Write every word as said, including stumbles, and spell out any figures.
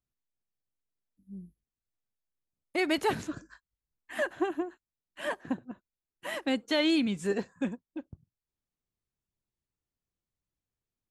うん。え、めっちゃ、めっちゃいい水。